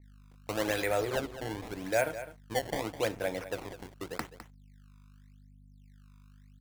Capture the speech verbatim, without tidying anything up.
Como la levadura unicelular, no se encuentran estas sustituciones.